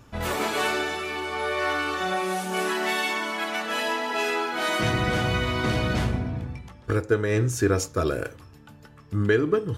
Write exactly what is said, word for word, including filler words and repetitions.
ප්‍රථමයෙන් සිරස්තල. මෙල්බන්